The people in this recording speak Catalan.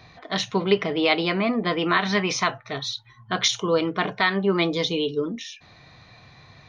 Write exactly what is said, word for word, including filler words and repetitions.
es publica diàriament de dimarts a dissabtes, excloent per tant diumenges i dilluns.